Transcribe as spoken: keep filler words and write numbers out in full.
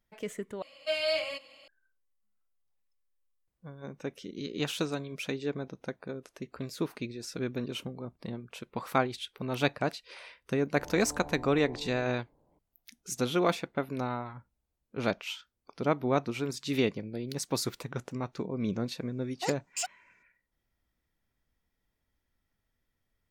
takie sytuacje. Tak, jeszcze zanim przejdziemy do, tak, do tej końcówki, gdzie sobie będziesz mogła, nie wiem, czy pochwalić, czy ponarzekać, to jednak to jest kategoria, gdzie zdarzyła się pewna rzecz, która była dużym zdziwieniem. No i nie sposób tego tematu ominąć, a mianowicie